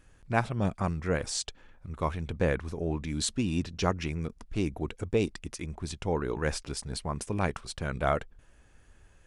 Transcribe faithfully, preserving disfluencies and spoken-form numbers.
Latimer undressed and got into bed with all due speed, judging that the pig would abate its inquisitorial restlessness once the light was turned out.